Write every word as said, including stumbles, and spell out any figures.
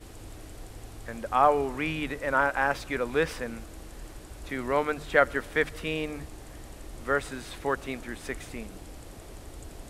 And I will read, and I ask you to listen to Romans chapter fifteen, verses fourteen through sixteen.